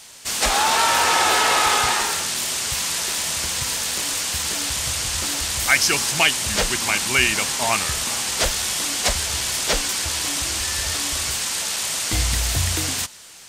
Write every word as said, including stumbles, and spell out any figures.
I shall smite you with my blade of honor.